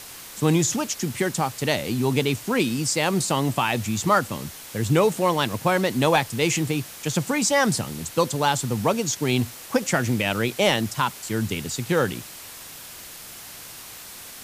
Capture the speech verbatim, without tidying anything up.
So when you switch to Pure Talk today, you'll get a free Samsung five G smartphone. There's no four-line requirement, no activation fee, just a free Samsung that's built to last with a rugged screen, quick charging battery, and top-tier data security.